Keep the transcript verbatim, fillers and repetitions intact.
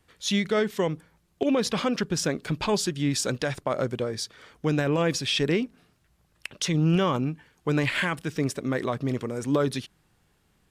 So you go from almost one hundred percent compulsive use and death by overdose when their lives are shitty to none when they have the things that make life meaningful. Now, there's loads of